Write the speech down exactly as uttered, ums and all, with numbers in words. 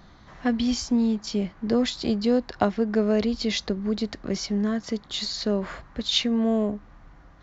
Объясните, дождь идет, а вы говорите, что будет восемнадцать часов. Почему?